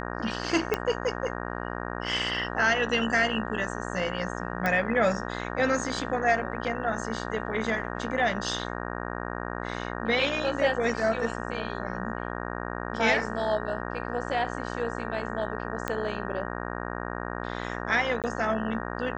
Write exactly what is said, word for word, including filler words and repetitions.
Ah, eu tenho um carinho por essa série, assim, maravilhosa. Eu não assisti quando eu era pequena, não. Assisti depois já de grande. O que que Bem você depois dela assistiu ter sido assim, lançada. mais Quê? nova? O que que você assistiu assim mais nova que você lembra? Ah, eu gostava muito do-